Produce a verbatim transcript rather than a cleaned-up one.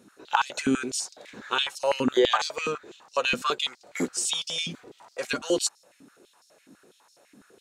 iTunes, iPhone, yeah. whatever, or their fucking C D, if they're old